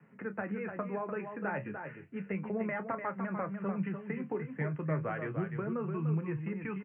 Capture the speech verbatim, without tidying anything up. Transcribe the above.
Secretaria Estadual das Cidades e tem como meta a pavimentação de cem por cento das áreas urbanas dos municípios